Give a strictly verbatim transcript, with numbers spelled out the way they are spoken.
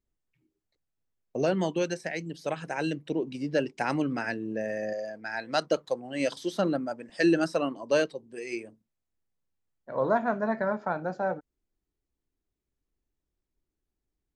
والله الموضوع ده ساعدني بصراحة أتعلم طرق جديدة للتعامل مع ال- مع المادة القانونية، خصوصا لما بنحل مثلا قضايا تطبيقية. والله احنا عندنا كمان في هندسة